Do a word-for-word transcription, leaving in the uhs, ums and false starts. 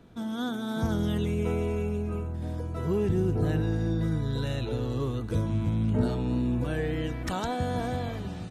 ഒരു നല്ല ലോകം നമ്മൾ